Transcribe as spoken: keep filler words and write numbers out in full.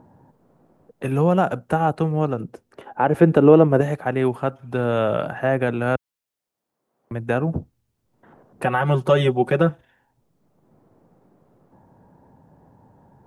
اللي هو لا بتاع توم هولاند. عارف انت اللي هو لما ضحك عليه وخد آه، حاجة اللي هي مداله، كان عامل طيب وكده.